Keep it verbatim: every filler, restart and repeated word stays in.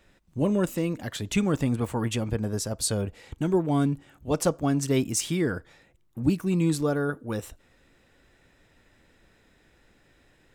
One more thing, actually two more things before we jump into this episode. Number one, What's Up Wednesday is here. Weekly newsletter with